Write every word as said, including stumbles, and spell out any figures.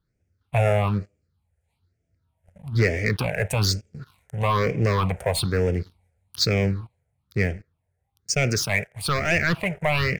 Um, yeah, it it does lower lower the possibility. So yeah, it's hard to say. So I, I think my